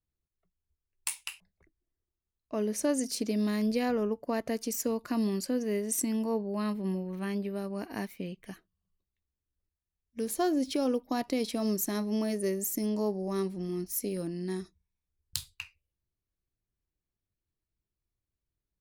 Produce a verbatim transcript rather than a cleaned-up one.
Olusozi Kilimanjaro lukwata kisooka mu nsozi ezisinga obuwanvu mu buvanjuba bwa Africa. Lusozi ki olukwata ekyomusanvu mu ezo ezisinga obuwanvu mu nsi yonna?